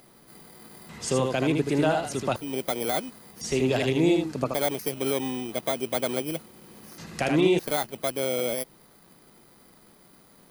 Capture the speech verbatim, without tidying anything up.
So kami bertindak selepas panggilan. Sehingga hari ini kebakaran masih belum dapat dipadam lagi lah. Kami serah kepada